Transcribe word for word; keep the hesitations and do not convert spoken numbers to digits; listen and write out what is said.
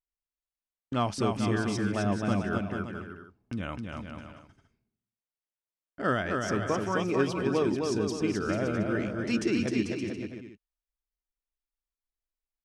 And also, no, hear some loud thunder. thunder. You know, you know, you know. All right, All right so, so buffering, buffering is below, says Peter. I agree. D T.